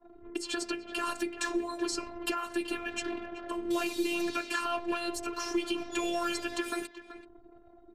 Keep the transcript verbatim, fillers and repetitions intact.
It's just a gothic tour with some gothic imagery. The lightning, the cobwebs, the creaking doors, the different...